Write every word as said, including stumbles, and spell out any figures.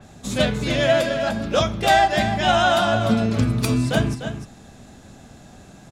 Se pierda lo que dejaron nuestros ancestros.